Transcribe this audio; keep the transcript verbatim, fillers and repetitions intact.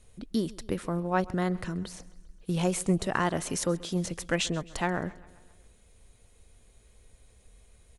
Eat before a white man comes, he hastened to add as he saw Jean's expression of terror.